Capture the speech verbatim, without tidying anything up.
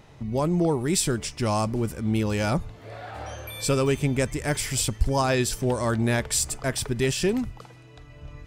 one more research job with Amelia so that we can get the extra supplies for our next expedition.